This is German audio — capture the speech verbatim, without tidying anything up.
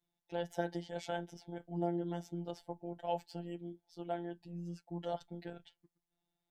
Gleichzeitig erscheint es mir unangemessen, das Verbot aufzuheben, solange dieses Gutachten gilt.